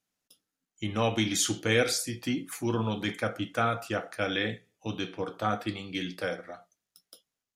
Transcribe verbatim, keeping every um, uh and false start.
I nobili superstiti furono decapitati a Calais o deportati in Inghilterra.